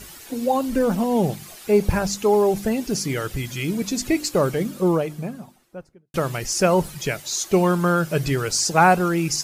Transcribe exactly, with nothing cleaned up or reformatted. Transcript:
Wanderhome, a pastoral fantasy R P G, which is kickstarting right now. That's going to star myself, Jeff Stormer, Adira Slattery,